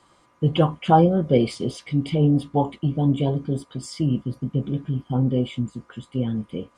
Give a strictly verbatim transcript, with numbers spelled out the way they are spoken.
The doctrinal basis contains what evangelicals perceive as the biblical foundations of Christianity.